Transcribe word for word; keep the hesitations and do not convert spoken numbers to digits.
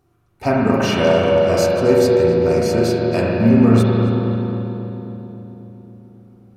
Pembrokeshire has cliffs in places and numerous